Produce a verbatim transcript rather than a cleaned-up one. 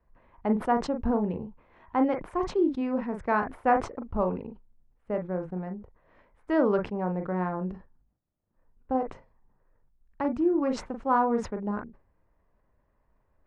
and such a pony, and that such a ewe has got such a pony," said Rosamond, still looking on the ground. "But I do wish the flowers would not